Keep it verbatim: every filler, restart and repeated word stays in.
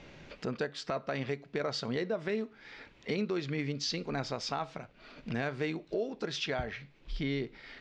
Tanto é que o estado está em recuperação. E ainda veio, em dois mil e vinte e cinco, nessa safra, né, veio outra estiagem, que